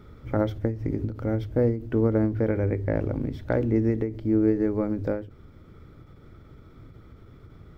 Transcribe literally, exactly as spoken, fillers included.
Crush খাইছি, কিন্তু crush খাই একটু করে আমি ফেরাডারে খাইলাম। খাইলে যে এটা কী হয়ে যাবো আমি তো